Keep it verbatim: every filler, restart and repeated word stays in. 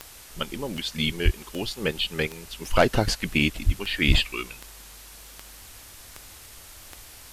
man immer Muslime in großen Menschenmengen zum Freitagsgebet in die Moschee strömen.